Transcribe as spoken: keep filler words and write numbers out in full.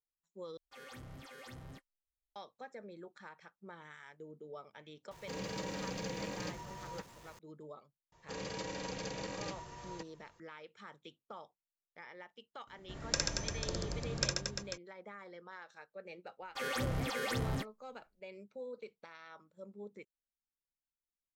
เวิร์ก ก็ก็จะมีลูกค้าทักมาดูดวง อันนี้ก็เป็นช่องทางรายได้ ช่องทางหลักสำหรับดูดวงค่ะ แล้วก็มีแบบไลฟ์ผ่าน TikTok แต่แล้ว TikTok อันนี้ก็ยังไม่ได้ไม่ได้เน้นเน้นรายได้อะไรมากค่ะ ก็เน้นแบบว่า ได้ดูดวง แล้วก็แบบเน้นผู้ติดตาม เพิ่มผู้ติด